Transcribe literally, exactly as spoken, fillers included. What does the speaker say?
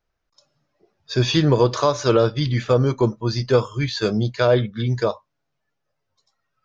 Ce film retrace la vie du fameux compositeur russe Mikhaïl Glinka.